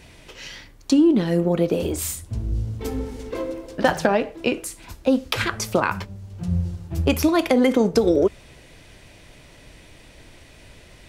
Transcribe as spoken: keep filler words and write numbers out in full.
Do you know what it is? That's right, it's a cat flap. It's like a little door.